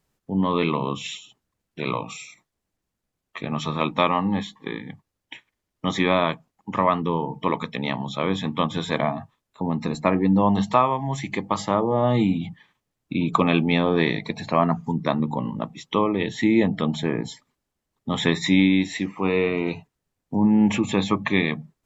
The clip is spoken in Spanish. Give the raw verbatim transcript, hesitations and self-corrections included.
uno de los de los que nos asaltaron, este, nos iba robando todo lo que teníamos, ¿sabes? Entonces era como entre estar viendo dónde estábamos y qué pasaba y, y con el miedo de que te estaban apuntando con una pistola y así, entonces no sé si si fue un suceso que